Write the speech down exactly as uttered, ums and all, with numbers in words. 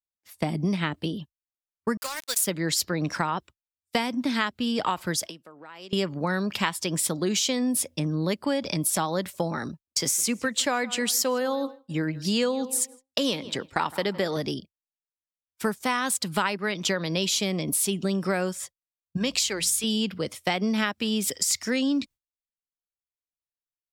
Fed and Happy. Regardless of your spring crop, Fed and Happy offers a variety of worm casting solutions in liquid and solid form to supercharge your soil, your yields, and your profitability. For fast, vibrant germination and seedling growth, mix your seed with Fed and Happy's screened